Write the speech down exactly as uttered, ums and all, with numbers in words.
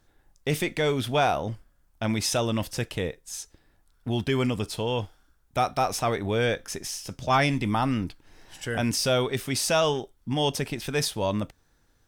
if it goes well and we sell enough tickets, we'll do another tour. That that's how it works. It's supply and demand. It's true. And so if we sell more tickets for this one,